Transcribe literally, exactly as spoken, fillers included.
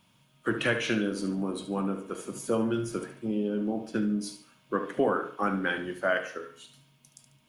Protectionism was one of the fulfillments of Hamilton's report on manufacturers.